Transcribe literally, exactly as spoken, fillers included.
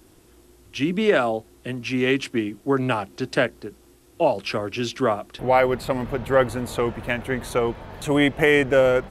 G B L and G H B were not detected. All charges dropped. Why would someone put drugs in soap? You can't drink soap. So we paid the